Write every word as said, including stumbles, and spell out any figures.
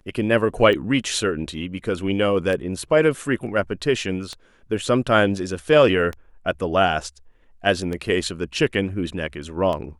It can never quite reach certainty because we know that in spite of frequent repetitions, there sometimes is a failure at the last, as in the case of the chicken whose neck is wrung.